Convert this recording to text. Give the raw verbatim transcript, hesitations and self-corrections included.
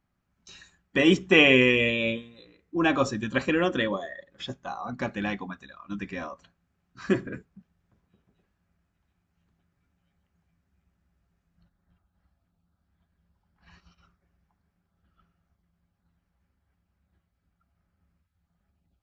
Pediste una cosa y te trajeron otra y bueno, ya está, bancátela y comételo, no te queda otra.